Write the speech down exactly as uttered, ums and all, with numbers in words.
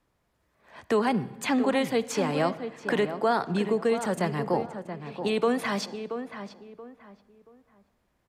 또한 창구를 설치하여 그릇과 미국을 저장하고 일본 사십